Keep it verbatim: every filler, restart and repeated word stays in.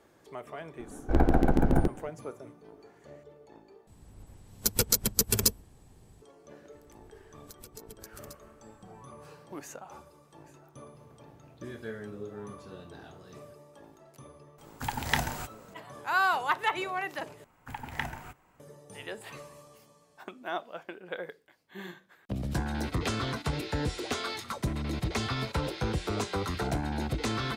My friend, he's, I'm friends with him. Woosah. Do me a favor and deliver him to Natalie. Oh, I thought you wanted to. He just. I'm not letting it hurt.